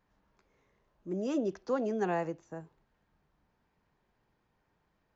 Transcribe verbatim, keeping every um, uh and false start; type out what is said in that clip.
мне никто не нравится